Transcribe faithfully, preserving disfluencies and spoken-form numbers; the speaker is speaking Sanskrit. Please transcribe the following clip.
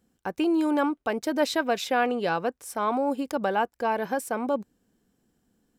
अतिन्यूनं पञ्चदश वर्षाणि यावत् सामूहिकबलात्कारः सम्बभूव।